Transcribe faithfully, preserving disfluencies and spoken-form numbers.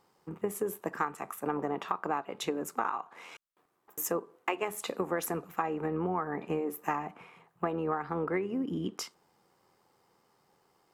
This is the context that I'm going to talk about it too as well. So I guess to oversimplify even more is that when you are hungry, you eat.